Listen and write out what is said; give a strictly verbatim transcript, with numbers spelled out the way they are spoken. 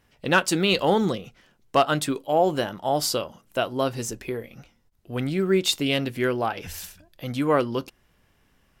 And not to me only, but unto all them also that love his appearing. When you reach the end of your life, and you are looking